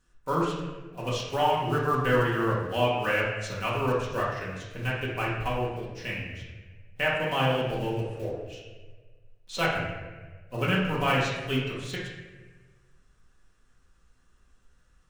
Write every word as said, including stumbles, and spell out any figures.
First, of a strong river barrier of log rafts and other obstructions connected by powerful chains, half a mile below the forts. Second, of an improvised fleet of six